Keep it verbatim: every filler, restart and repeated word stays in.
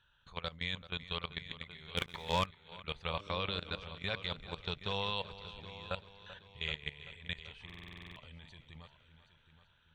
Mejoramiento en todo lo que tiene que ver con los trabajadores de la sanidad que han puesto todo hasta su vida eh, en estos en este tema.